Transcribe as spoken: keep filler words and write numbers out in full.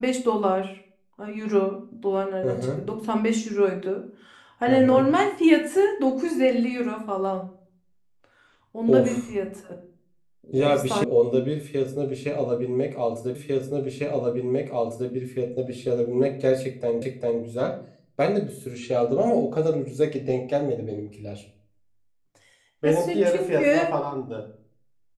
beş dolar, ha, euro, dolar Hı nereden çıktı? hı. doksan beş euroydu. Hı Hani hı. normal fiyatı dokuz yüz elli euro falan. Onda bir Of. fiyatı. Ya bir şey Efsane. onda bir fiyatına bir şey alabilmek, altıda bir fiyatına bir şey alabilmek, altıda bir fiyatına bir şey alabilmek gerçekten gerçekten güzel. Ben de bir sürü şey aldım ama o kadar ucuza ki denk gelmedi benimkiler. Ya Benimki sü- yarı fiyatına çünkü falandı.